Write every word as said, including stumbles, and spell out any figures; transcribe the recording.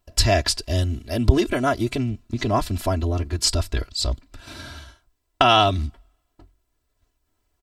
text, and, and believe it or not, you can you can often find a lot of good stuff there. So, um,